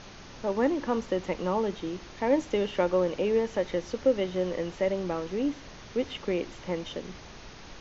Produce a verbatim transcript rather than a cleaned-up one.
But when it comes to technology, parents still struggle in areas such as supervision and setting boundaries, which creates tension.